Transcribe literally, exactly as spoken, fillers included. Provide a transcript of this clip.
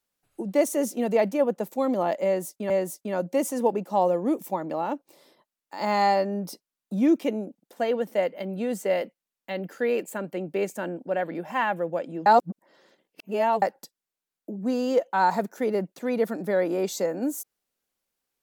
this is, you know, the idea with the formula is, you know, is, you know, this is what we call the root formula. And you can play with it and use it and create something based on whatever you have or what you have. Yeah, but we uh, have created three different variations